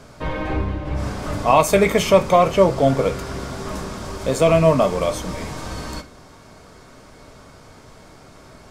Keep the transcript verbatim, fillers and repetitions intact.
Ասելիքս շատ կարճ է ու կոնկրետ։ Այս արեն օրն է, որ ասում էի։